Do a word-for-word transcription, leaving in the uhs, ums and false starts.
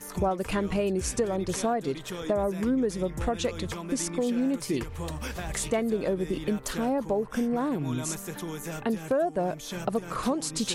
While the campaign is still undecided, there are rumours of a project of fiscal unity extending over the entire Balkan lands, and further, of a constitution